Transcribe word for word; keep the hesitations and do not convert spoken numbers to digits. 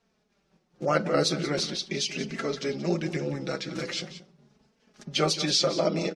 Why do I say the rest is history? Because they know they didn't win that election. Justice Salami